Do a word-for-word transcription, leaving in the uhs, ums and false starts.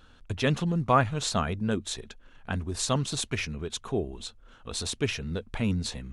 A gentleman by her side notes it, and with some suspicion of its cause, a suspicion that pains him.